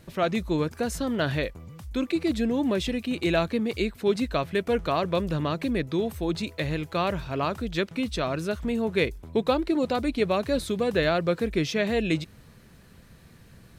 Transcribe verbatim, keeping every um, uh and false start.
अफरादी कुव्वत का सामना है। तुर्की के जुनूब मशरकी इलाके में एक फौजी काफिले पर कार बम धमाके में दो फौजी अहलकार हलाक जबकि चार जख्मी हो गए। हुकाम के मुताबिक ये वाक़या सुबह दयारबकर के शहर